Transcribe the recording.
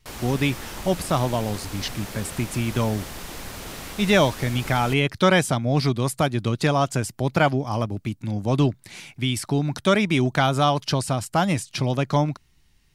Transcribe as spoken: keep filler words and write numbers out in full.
pôdy obsahovalo zvyšky pesticídov. Ide o chemikálie, ktoré sa môžu dostať do tela cez potravu alebo pitnú vodu. Výskum, ktorý by ukázal, čo sa stane s človekom,